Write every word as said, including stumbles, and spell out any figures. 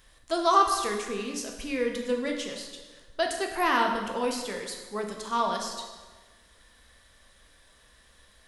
The lobster trees appeared the richest, but the crab and oysters were the tallest.